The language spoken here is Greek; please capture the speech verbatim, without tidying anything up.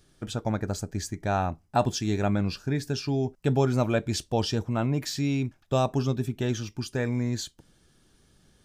Βλέπεις ακόμα και τα στατιστικά από τους εγγεγραμμένους χρήστες σου και μπορείς να βλέπεις πόσοι έχουν ανοίξει, το push notifications που στέλνεις.